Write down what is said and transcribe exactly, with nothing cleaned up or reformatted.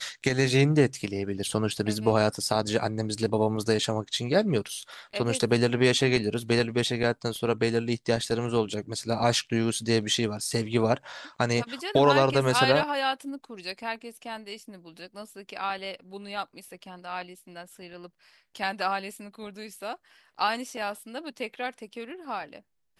Geleceğini de etkileyebilir. Sonuçta biz bu Evet, hayata sadece annemizle babamızla yaşamak için gelmiyoruz. evet, Sonuçta belirli bir yaşa geliyoruz. Belirli bir yaşa geldikten sonra belirli ihtiyaçlarımız olacak. Mesela aşk duygusu diye bir şey var, sevgi var. Hani tabii canım, oralarda herkes ayrı mesela hayatını kuracak. Herkes kendi eşini bulacak. Nasıl ki aile bunu yapmışsa, kendi ailesinden sıyrılıp kendi ailesini kurduysa, aynı şey aslında bu tekrar tekerrür hali.